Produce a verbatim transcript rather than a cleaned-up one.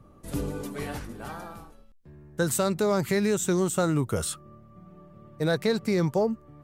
Del Santo Evangelio según San Lucas. En aquel tiempo,